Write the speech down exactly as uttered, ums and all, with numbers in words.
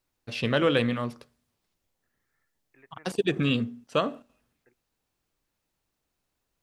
شمال ولا يمين قلت؟ الاتنين حاسس مع بعض. الاثنين صح.